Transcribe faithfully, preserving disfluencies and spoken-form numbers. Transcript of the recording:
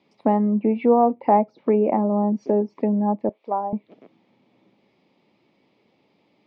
when usual tax-free allowances do not apply.